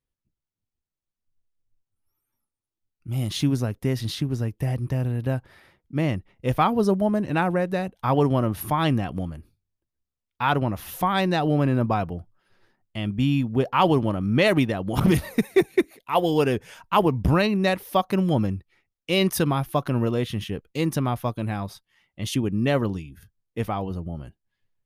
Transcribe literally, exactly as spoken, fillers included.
Man, she was like this and she was like that and da da da da. Man, if I was a woman and I read that, I would want to find that woman. I'd want to find that woman in the Bible and be with, I would want to marry that woman. I would, I would bring that fucking woman into my fucking relationship, into my fucking house, and she would never leave if I was a woman.